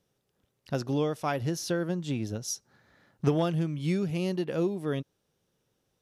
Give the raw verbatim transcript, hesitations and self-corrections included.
has glorified his servant Jesus, the one whom you handed over